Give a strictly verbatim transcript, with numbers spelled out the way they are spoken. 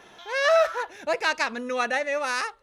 เฮ้ยกากามันนัวได้ไหมวะ